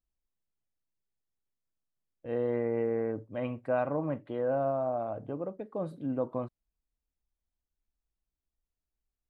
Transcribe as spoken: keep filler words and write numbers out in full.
Eh, en carro me queda, yo creo que cons- lo